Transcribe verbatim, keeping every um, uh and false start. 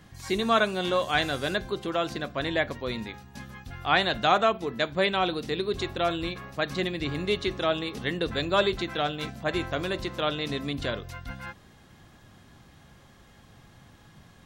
Cinema రంగంలో ఆయన వెనక్కు చూడాల్సిన పని లేకపోయింది. ఆయన దాదాపు డెబ్బై నాలుగు తెలుగు చిత్రాల్ని, పద్దెనిమిది హిందీ చిత్రాల్ని, రెండు బెంగాలీ చిత్రాల్ని, పది తమిళ చిత్రాల్ని నిర్మించారు.